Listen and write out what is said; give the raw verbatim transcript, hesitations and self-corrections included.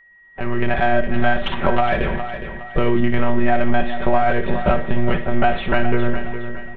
And we're going to add a mesh collider. So you can only add a mesh collider to something with a mesh renderer.